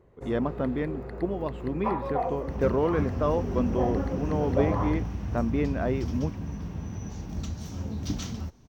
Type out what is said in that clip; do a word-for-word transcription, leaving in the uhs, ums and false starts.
Y además también cómo va a asumir, ¿cierto?, este rol el Estado cuando uno ve que también hay mucho